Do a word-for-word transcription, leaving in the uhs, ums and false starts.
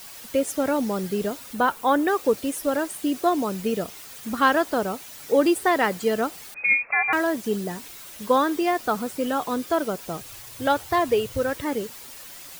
କୋଟେଶ୍ୱର ମନ୍ଦିର ବା ଅନ୍ନକୋଟେଶ୍ୱର ଶିବ ମନ୍ଦିର ଭାରତର ଓଡ଼ିଶା ରାଜ୍ୟର ଢେଙ୍କାନାଳ ଜିଲ୍ଲା ଗନ୍ଦିଆ ତହସିଲ ଅନ୍ତର୍ଗତ ଲତାଦେଇପୁର ଠାରେ